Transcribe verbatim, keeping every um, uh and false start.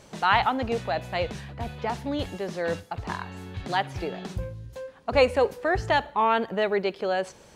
buy on the Goop website that definitely deserve a pass. Let's do this. Okay, so first up on the ridiculous,